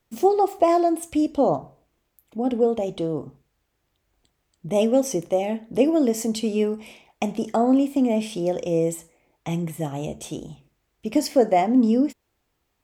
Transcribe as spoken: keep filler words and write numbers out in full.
full of balanced people, what will they do? They will sit there, they will listen to you, and the only thing they feel is anxiety. Because for them, new